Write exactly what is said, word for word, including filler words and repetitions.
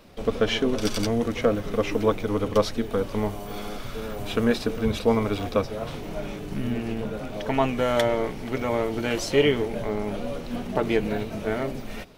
Потащил, где-то мы выручали, хорошо блокировали броски, поэтому все вместе принесло нам результат. Команда выдала, выдает серию э, победную, да?